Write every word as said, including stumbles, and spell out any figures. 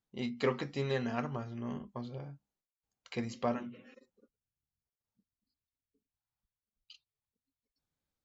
Y creo que tienen armas, ¿no? O sea, que disparan.